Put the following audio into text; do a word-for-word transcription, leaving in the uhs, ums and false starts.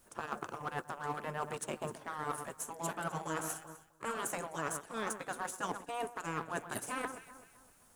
to going at the road and it'll be taken care of. It's a little bit of a less, I don't want to say less cost because we're still paying for that with the tap